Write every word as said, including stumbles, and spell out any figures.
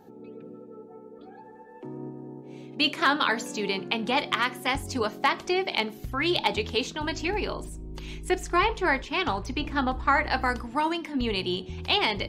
Become our student and get access to effective and free educational materials. Subscribe to our channel to become a part of our growing community and